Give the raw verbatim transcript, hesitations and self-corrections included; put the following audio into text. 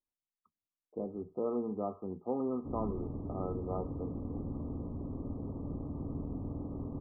Cassius Sterling and Doctor Napoleon Saunders are the vice presidents.